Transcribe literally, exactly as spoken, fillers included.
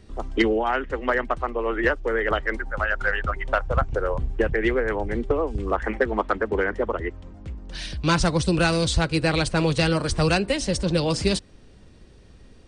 Igual, según vayan pasando los días, puede que la gente se vaya atreviendo a quitárselas, pero ya te digo que de momento la gente con bastante prudencia por aquí. Más acostumbrados a quitarla estamos ya en los restaurantes, estos negocios